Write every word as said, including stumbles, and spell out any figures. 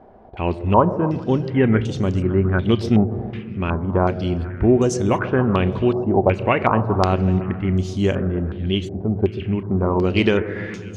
zweitausendneunzehn und hier möchte ich mal die Gelegenheit nutzen, mal wieder den Boris Lokschin, meinen Co-C E O bei Spryker, einzuladen, mit dem ich hier in den nächsten fünfundvierzig Minuten darüber rede,